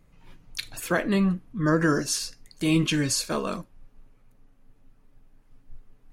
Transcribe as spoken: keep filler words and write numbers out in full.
A threatening, murderous, dangerous fellow.